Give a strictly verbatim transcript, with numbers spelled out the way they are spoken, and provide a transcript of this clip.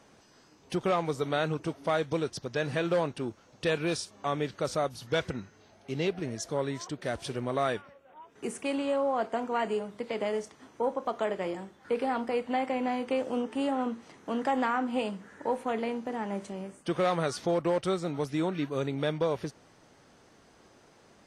Tukaram was the man who took five bullets but then held on to terrorist Amir Kasab's weapon, enabling his colleagues to capture him alive. इसके लिए वो आतंकवादी terrorist वो पकड़ गया, लेकिन हमका इतना ही कहना है कि उनकी उनका नाम है वो फ्रंट लाइन पर आना चाहिए. Tukaram has four daughters and was the only earning member of his